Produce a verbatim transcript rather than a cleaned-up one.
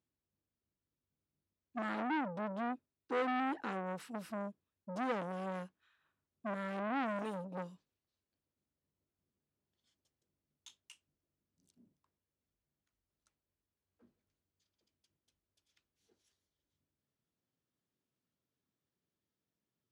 Màálù dúdú tó ní àwọ̀ funfun díẹ̀ lára. Màálù rìn lọ.